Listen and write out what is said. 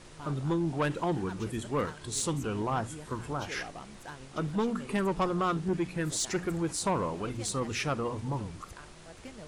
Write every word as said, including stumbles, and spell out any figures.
And Mung went onward with his work to sunder life from flesh. And Mung came upon a man who became stricken with sorrow when he saw the shadow of Mung.